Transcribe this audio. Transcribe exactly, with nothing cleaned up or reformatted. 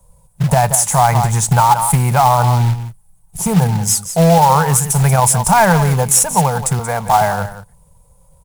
that's trying to just not feed on humans? Or is it something else entirely that's similar to a vampire,